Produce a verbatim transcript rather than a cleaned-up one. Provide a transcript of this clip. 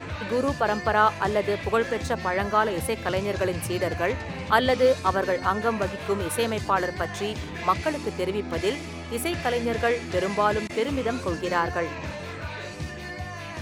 குரு பரம்பரா அல்லது புகழ்பெற்ற பழங்கால இசைக்கலைஞர்களின் சீடர்கள் அல்லது அவர்கள் அங்கம் வகிக்கும் இசையமைப்பாளர் பற்றி மக்களுக்கு தெரிவிப்பதில் இசைக்கலைஞர்கள் பெரும்பாலும் பெருமிதம் கொள்கிறார்கள்.